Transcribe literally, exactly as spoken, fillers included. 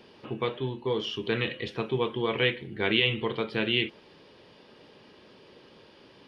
Okupatuko zuten estatubatuarrek garia inportatzeari